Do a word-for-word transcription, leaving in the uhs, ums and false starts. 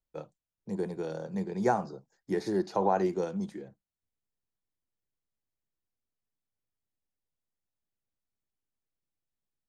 那个那个那个那样子，也是挑瓜的一个秘诀。